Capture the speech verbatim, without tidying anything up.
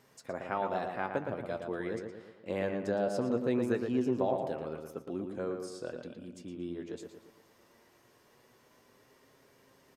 It's kind of how that happened, how he got to where he is, and uh, some of the things that he is involved in, whether it's the Blue Coats, uh, D E T V, or just